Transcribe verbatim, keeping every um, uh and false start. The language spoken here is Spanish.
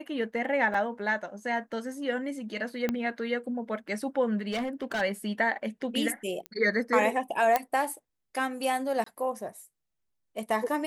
que yo te he regalado plata. O sea, entonces si yo ni siquiera soy amiga tuya, como por qué supondrías en tu cabecita estúpida ¿Viste? que yo te estoy Ahora, estás- ahora estás cambiando las cosas. Estás cambiando